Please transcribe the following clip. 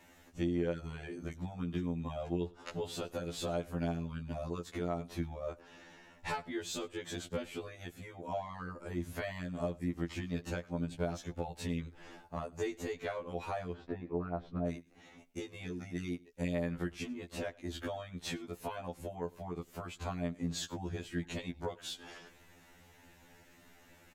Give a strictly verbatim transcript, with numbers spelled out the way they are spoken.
the uh, the, the gloom and doom. Uh, we'll we'll set that aside for now, and uh, let's get on to uh, happier subjects, especially if you are a fan of the Virginia Tech women's basketball team. Uh, they take out Ohio State last night in the Elite Eight, and Virginia Tech is going to the Final Four for the first time in school history. Kenny Brooks